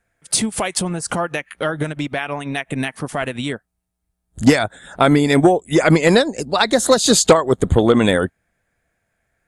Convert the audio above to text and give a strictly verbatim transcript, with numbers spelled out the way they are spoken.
two fights on this card that are going to be battling neck and neck for Fight of the Year. Yeah, I mean, and we'll, yeah, I mean, and then well, I guess let's just start with the preliminary